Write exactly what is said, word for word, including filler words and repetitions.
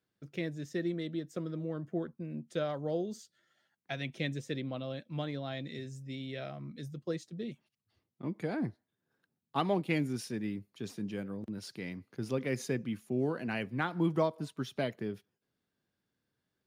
with Kansas City, maybe it's some of the more important uh, roles. I think Kansas City money, money line is the um, is the place to be. Okay. I'm on Kansas City just in general in this game because, like I said before, and I have not moved off this perspective,